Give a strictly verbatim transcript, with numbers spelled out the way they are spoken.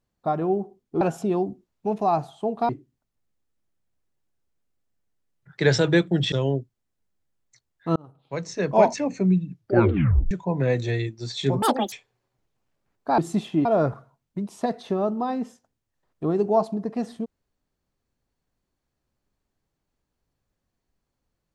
Cara, eu, eu, cara, assim, eu, vamos falar, sou um cara. Queria saber contigo. Então, Ah, pode ser, pode ser ó, um filme de, de comédia aí, do estilo. comédia. Cara, eu assisti, cara, vinte e sete anos, mas eu ainda gosto muito daquele filme.